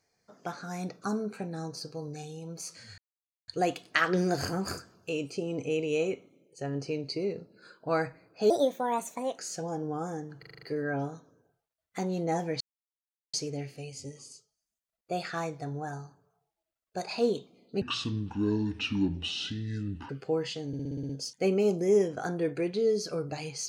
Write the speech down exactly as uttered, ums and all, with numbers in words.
behind unpronounceable names like eighteen eighty-eight seventeen two, or hate you for us fight so on one girl, and you never see their faces. They hide them well, but hate makes them grow to obscene proportions. They may live under bridges or by